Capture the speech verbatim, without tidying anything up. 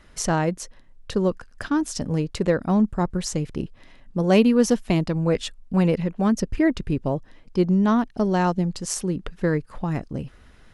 sides to look constantly to their own proper safety. Milady was a phantom which, when it had once appeared to people, did not allow them to sleep very quietly.